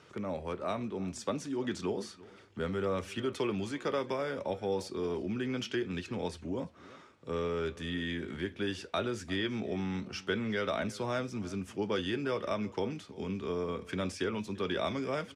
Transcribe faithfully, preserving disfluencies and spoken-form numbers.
Genau, heute Abend um zwanzig Uhr geht's los. Wir haben wieder viele tolle Musiker dabei, auch aus äh, umliegenden Städten, nicht nur aus Buhr, äh, die wirklich alles geben, um Spendengelder einzuheimsen. Wir sind froh über jeden, der heute Abend kommt und äh, finanziell uns unter die Arme greift.